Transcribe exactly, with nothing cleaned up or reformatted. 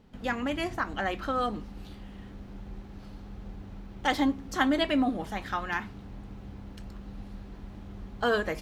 ยังไม่ได้สั่งอะไรเพิ่มแต่ฉันฉันไม่ได้ไปโมโหใส่เขานะเออแต่